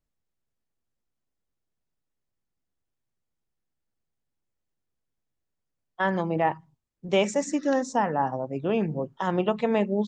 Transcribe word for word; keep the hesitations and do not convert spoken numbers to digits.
Ah, no, mira, de ese sitio de ensalada, de Greenwood, a mí lo que me gusta